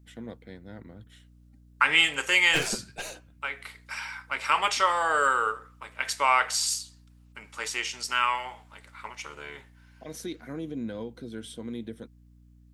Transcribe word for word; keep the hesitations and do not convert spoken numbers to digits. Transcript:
I'm not paying that much. I mean, the thing is, like, like how much are like Xbox and PlayStations now? Like, how much are they? Honestly, I don't even know because there's so many different